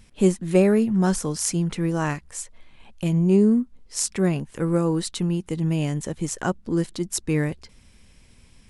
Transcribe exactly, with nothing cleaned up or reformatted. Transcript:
His very muscles seemed to relax, and new strength arose to meet the demands of his uplifted spirit.